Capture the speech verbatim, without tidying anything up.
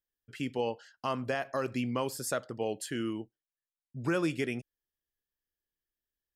people um, that are the most susceptible to really getting